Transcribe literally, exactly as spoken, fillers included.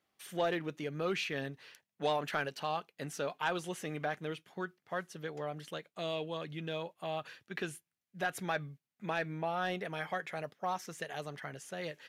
flooded with the emotion while I'm trying to talk. And so I was listening back, and there was parts of it where I'm just like, oh, well, you know, uh, because that's my my mind and my heart trying to process it as I'm trying to say it.